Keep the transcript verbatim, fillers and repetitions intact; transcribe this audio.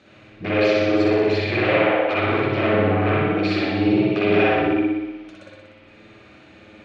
Nella situazione che si creò, approfittarono anche i segni e i danni.